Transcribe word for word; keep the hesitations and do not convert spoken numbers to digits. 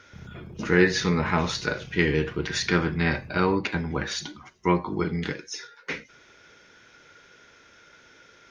Graves from the Hallstatt period were discovered near Elg and west of Brogwingert.